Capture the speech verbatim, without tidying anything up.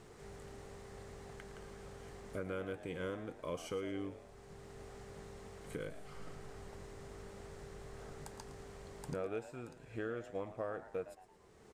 And then at the end, I'll show you, okay. Now this is, here is one part that's